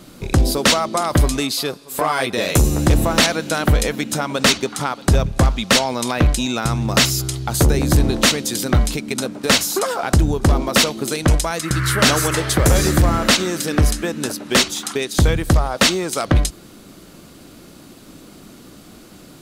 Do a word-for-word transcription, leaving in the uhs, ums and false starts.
So bye-bye, Felicia, Friday. If I had a dime for every time a nigga popped up, I'd be ballin' like Elon Musk. I stays in the trenches and I'm kicking up dust. I do it by myself cause ain't nobody to trust. No one to trust. thirty-five years in this business, bitch. Bitch, thirty-five years I've been